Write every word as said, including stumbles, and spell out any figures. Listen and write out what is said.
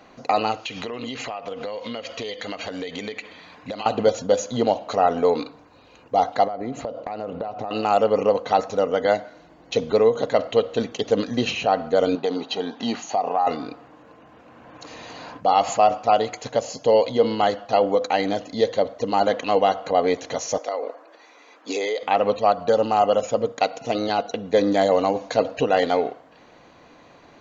ጣናት ችግሩን ይፋ አድርገው መፍትሄ ከመፈለግ ይልቅ ለማድበስበስ ይሞክራሉ። በአካባቢው ፈጣን እርዳታና ርብርብ ካልተደረገ ችግሩ ከከብቶች እልቂትም ሊሻገር እንደሚችል ይፈራል። በአፋር ታሪክ ተከስቶ የማይታወቅ አይነት የከብት ማለቅ ነው በአካባቢው የተከሰተው። ይሄ አርብቶ አደር ማህበረሰብ ቀጥተኛ ጥገኛ የሆነው ከብቱ ላይ ነው።